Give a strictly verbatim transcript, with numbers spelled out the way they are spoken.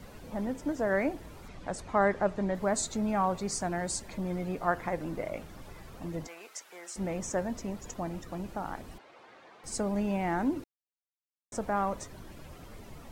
Independence, Missouri, as part of the Midwest Genealogy Center's Community Archiving Day. And the date is May seventeenth, twenty twenty-five. So Leanne, it's about